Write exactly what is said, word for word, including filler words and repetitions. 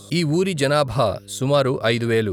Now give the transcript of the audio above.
ఈ ఊరి జనాభా సుమారు ఐదు వేలు.